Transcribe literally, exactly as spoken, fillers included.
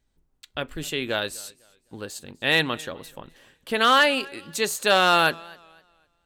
I appreciate you guys listening. And Montreal was fun. Can I just, uh...